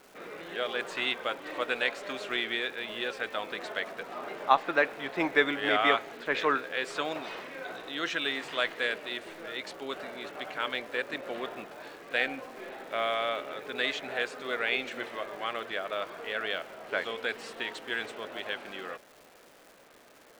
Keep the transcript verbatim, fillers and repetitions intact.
Yeah, let's see. But for the next two, three years, I don't expect it. After that, you think there will yeah, maybe a threshold? As soon, usually it's like that. If exporting is becoming that important, then uh, the nation has to arrange with one or the other area. Right. So that's the experience what we have in Europe.